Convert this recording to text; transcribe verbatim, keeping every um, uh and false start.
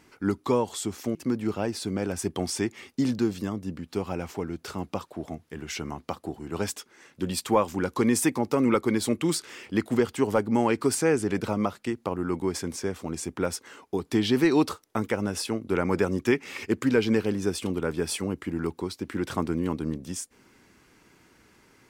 Le corps se fond, le rythme du rail se mêle à ses pensées. Il devient, dit Butor, à la fois le train parcourant et le chemin parcouru. Le reste de l'histoire, vous la connaissez, Quentin, nous la connaissons tous. Les couvertures vaguement écossaises et les draps marqués par le logo S N C F ont laissé place au T G V, autre incarnation de la modernité. Et puis la généralisation de l'aviation, et puis le low cost, et puis le train de nuit en deux mille dix.